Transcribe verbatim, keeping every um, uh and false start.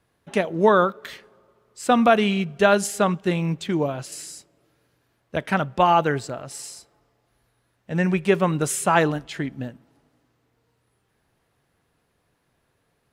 At work, somebody does something to us that kind of bothers us, and then we give them the silent treatment.